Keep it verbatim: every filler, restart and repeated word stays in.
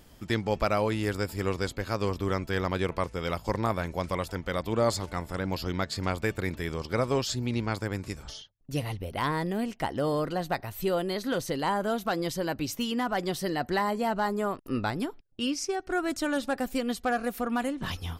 El tiempo para hoy es de cielos despejados durante la mayor parte de la jornada. En cuanto a las temperaturas, alcanzaremos hoy máximas de treinta y dos grados y mínimas de veintidós. Llega el verano, el calor, las vacaciones, los helados, baños en la piscina, baños en la playa, baño... ¿Baño? ¿Y si aprovecho las vacaciones para reformar el baño?